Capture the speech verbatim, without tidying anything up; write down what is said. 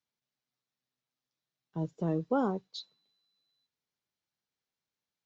As I watched.